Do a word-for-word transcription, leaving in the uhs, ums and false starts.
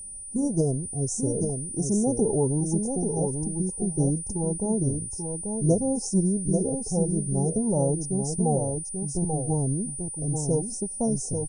Here then, I say, then, is I another say, order is which another will have to be conveyed to our guardians. Let our city be accounted neither large nor small, but one and self-sufficing.